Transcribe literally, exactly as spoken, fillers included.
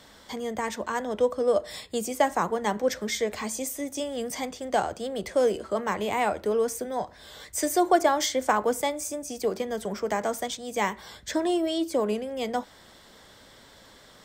餐厅的大厨阿诺多克勒，以及在法国南部城市卡西斯经营餐厅的迪米特里和玛丽埃尔德罗斯诺。此次获奖使法国三星级酒店的总数达到三十一家。成立于一九零零年的